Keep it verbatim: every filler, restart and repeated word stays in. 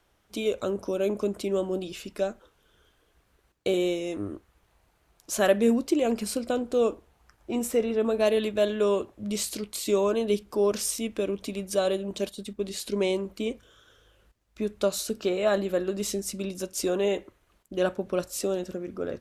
ancora in continua modifica e sarebbe utile anche soltanto inserire magari a livello di istruzione dei corsi per utilizzare un certo tipo di strumenti, piuttosto che a livello di sensibilizzazione della popolazione, tra virgolette.